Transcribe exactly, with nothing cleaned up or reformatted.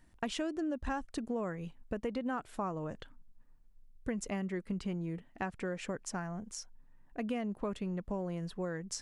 I showed them the path to glory, but they did not follow it. Prince Andrew continued, after a short silence, again quoting Napoleon's words.